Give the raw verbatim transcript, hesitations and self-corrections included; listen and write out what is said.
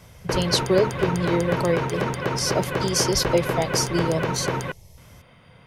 It contains world premiere recordings of pieces by Franz Leonce.